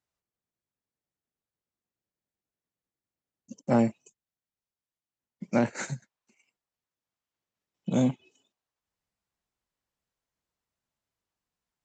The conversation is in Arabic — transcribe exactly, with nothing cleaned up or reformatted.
أيوه. أيوه. أيوه.